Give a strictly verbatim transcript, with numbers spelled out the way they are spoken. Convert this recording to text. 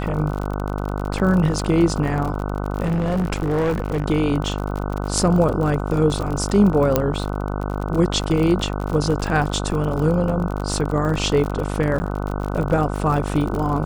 him turned his gaze now and then toward a gauge somewhat like those on steam boilers, which gauge was attached to an aluminum cigar-shaped affair about five feet long.